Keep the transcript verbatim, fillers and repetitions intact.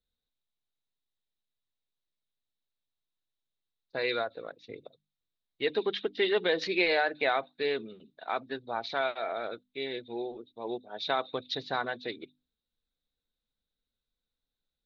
सही बात है भाई, सही बात। ये तो कुछ कुछ चीजें बेसिक है यार कि आपके आप जिस भाषा अ, के हो, वो भाषा आपको अच्छे से आना चाहिए।